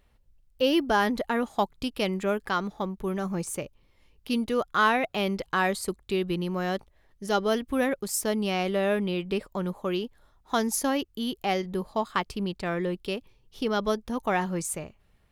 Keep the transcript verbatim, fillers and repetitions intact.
এই বান্ধ আৰু শক্তি কেন্দ্ৰৰ কাম সম্পূৰ্ণ হৈছে, কিন্তু আৰ এণ্ড আৰ চুক্তিৰ বিনিময়ত জবলপুৰৰ উচ্চ ন্যায়ালয়ৰ নিৰ্দেশ অনুসৰি সঞ্চয় ই এল দুশ ষাঠি মিটাৰলৈকে সীমাবদ্ধ কৰা হৈছে।